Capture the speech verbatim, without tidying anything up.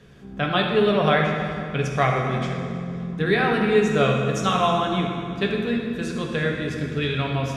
That might be a little harsh, but it's probably true. The reality is, though, it's not all on you. Typically, physical therapy is completed almost